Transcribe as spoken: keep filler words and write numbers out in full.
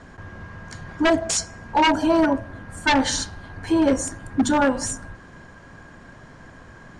Let all hail, fresh, pious, joyous.